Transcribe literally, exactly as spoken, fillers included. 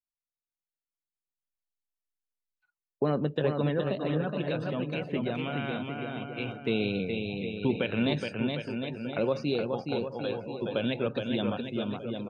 Bueno, me te recomiendo que hay una aplicación que se llama este Super N E S, algo así, algo así, Super N E S creo que se llama, se llama, se llama.